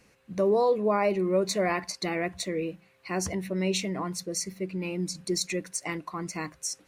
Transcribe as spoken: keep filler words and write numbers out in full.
The Worldwide Rotaract Directory has information on specific names, districts, and contacts.